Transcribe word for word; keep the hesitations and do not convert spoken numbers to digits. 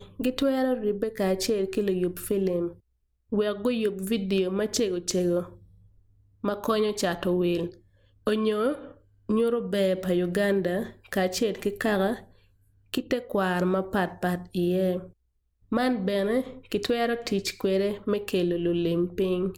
gitwero ribe kacel ki luyub filim wek guyub vidio macego cego makonyo cato wil onyo nyuto ber pa Uganda kacel ki kaka ki tekwaro mapatpat iye. Man bene kitwero tic kwede me kelo lulim piny.